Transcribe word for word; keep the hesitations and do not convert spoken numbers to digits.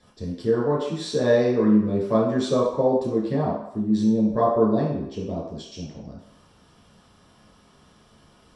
Take care of what you say, or you may find yourself called to account for using improper language about this gentleman.